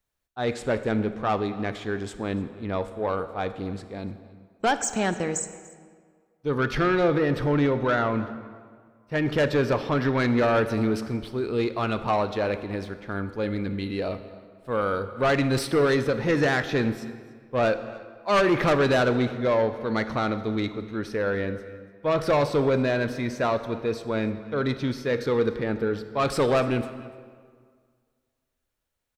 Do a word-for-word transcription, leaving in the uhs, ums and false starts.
I expect them to probably next year just win, you know, four or five games again. Bucks Panthers. The return of Antonio Brown, ten catches, one hundred one yards, and he was completely unapologetic in his return, blaming the media for writing the stories of his actions, but already covered that a week ago for my Clown of the Week with Bruce Arians. Bucks also win the N F C South with this win, thirty-two six over the Panthers. Bucks eleven and